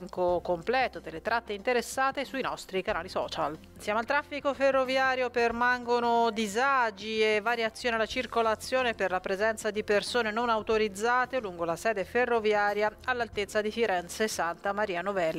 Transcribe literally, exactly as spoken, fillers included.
completo delle tratte interessate sui nostri canali social. Insieme al traffico ferroviario permangono disagi e variazioni alla circolazione per la presenza di persone non autorizzate lungo la sede ferroviaria all'altezza di Firenze Santa Maria Novella.